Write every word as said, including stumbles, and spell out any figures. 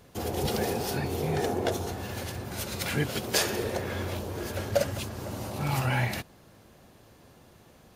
Where's that here? Crypt. Alright.